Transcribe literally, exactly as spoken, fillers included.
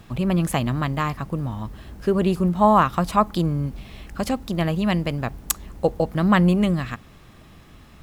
ที่มันยังใส่น้ำมันได้ค่ะคุณหมอคือพอดีคุณพ่ออ่ะเขาชอบกินเขาชอบกินอะไรที่มันเป็นแบบอบๆน้ำมันนิดนึงอะค่ะ